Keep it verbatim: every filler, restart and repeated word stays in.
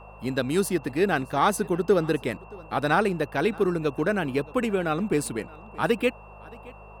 இந்த மியூசியத்துக்கு நான் காசு கொடுத்து வந்திருக்கேன், அதனால இந்த கலைப்பொருளுங்க கூட நான் எப்படி வேணாலும் பேசுவேன். அதை கேட்